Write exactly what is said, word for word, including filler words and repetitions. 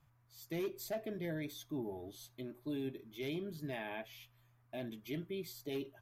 State secondary schools include James Nash and Gympie State